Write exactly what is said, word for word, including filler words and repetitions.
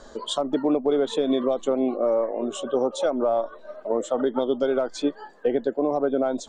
শান্তিপূর্ণ পরিবেশে নির্বাচন অনুষ্ঠিত হচ্ছে। আমরা সার্বিক নজরদারি রাখছি, এক্ষেত্রে কোনোভাবে যেন আইন